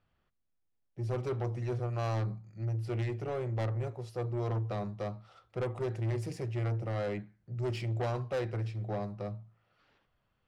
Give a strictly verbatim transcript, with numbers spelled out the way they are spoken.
Di solito le bottiglie sono mezzo litro e in bar mio costa due euro e ottanta euro, però qui a Trieste si aggira tra i due e cinquanta e i tre e cinquanta.